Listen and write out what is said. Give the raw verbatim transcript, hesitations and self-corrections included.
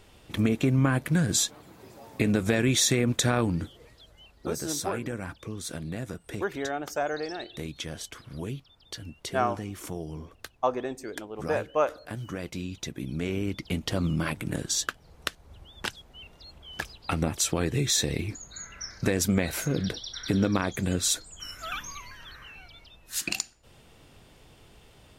making Magners in the very same town where the cider apples are never picked. We're here on a Saturday night. They just wait until now, they fall. I'll get into it in a little bit, but... and ready to be made into Magners. And that's why they say there's method in the Magners.